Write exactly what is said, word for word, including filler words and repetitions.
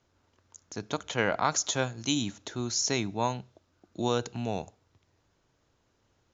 The doctor asked leave to say one word more.